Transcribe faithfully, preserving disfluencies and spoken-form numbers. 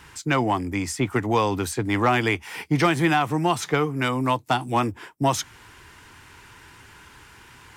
It's No One, The Secret World of Sidney Riley. He joins me now from Moscow. No, not that one. Moscow.